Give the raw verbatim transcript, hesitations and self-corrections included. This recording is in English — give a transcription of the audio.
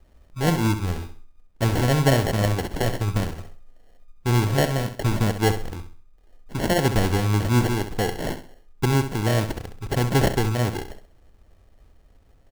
One evening, as the landlord man was passing home, when he had not come out with him, he sat a beggar in his usual place, beneath the lantern which had just been lighted.